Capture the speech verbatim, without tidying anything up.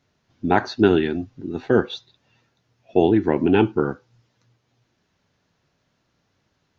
Maximilian the First, Holy Roman Emperor.